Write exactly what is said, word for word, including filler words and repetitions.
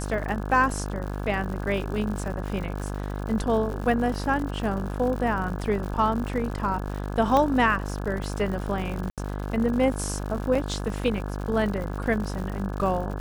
Faster and faster fanned the great wings of the phoenix, until when the sun shone full down through the palm tree top, the whole mass burst into flames, in the midst of which the phoenix blended crimson and gold.